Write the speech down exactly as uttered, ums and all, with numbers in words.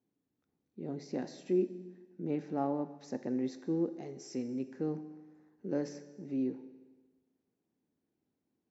Yong Siak Street, Mayflower Secondary School and Saint Nicholas View.